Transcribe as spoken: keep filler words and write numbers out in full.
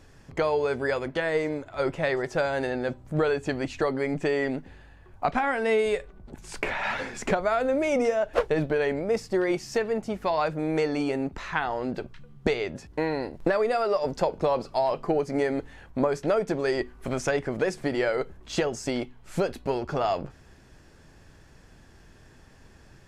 Goal every other game, okay return in a relatively struggling team. Apparently, it's come out in the media, there's been a mystery seventy-five million pound bid. Mm. Now we know a lot of top clubs are courting him, most notably, for the sake of this video, Chelsea Football Club.